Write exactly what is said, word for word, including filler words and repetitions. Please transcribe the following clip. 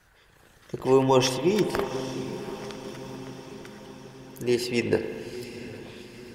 Как вы можете видеть, здесь видно